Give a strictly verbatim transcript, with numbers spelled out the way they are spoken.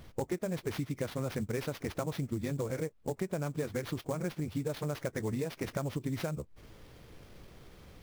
¿O qué tan específicas son las empresas que estamos incluyendo? R. ¿O qué tan amplias versus cuán restringidas son las categorías que estamos utilizando?